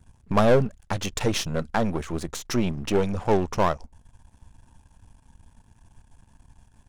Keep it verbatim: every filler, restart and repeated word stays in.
My own agitation and anguish was extreme during the whole trial.